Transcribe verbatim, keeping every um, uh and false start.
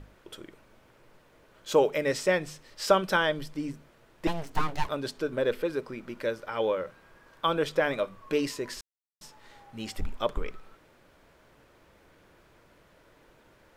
to you. So in a sense, sometimes these things don't get understood metaphysically because our understanding of basics needs to be upgraded.